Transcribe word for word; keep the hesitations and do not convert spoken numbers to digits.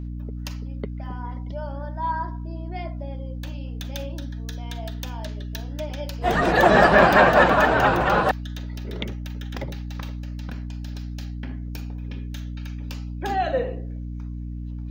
चिट्टा चोला सीवे दर्जी नहीं भूले दाल चोले